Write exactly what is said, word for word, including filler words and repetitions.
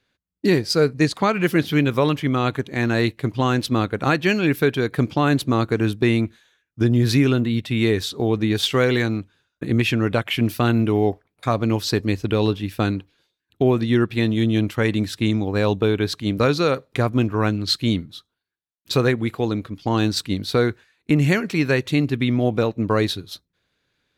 Yeah, so there's quite a difference between a voluntary market and a compliance market. I generally refer to a compliance market as being the New Zealand E T S or the Australian Emission Reduction Fund or Carbon Offset Methodology Fund or the European Union Trading Scheme or the Alberta Scheme. Those are government-run schemes. So they, we call them compliance schemes. So inherently, they tend to be more belt and braces.